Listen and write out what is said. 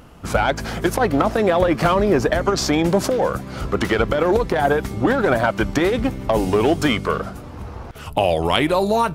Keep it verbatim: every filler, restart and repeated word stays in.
In fact, it's like nothing L A County has ever seen before. But to get a better look at it, we're going to have to dig a little deeper. All right, a lot